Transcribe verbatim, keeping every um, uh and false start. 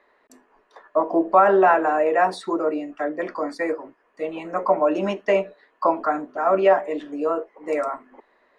Ocupa la ladera suroriental del concejo, teniendo como límite con Cantabria el río Deva.